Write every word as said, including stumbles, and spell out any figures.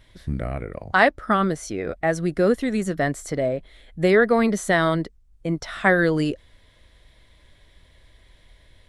Not at all. I promise you, as we go through these events today, they are going to sound entirely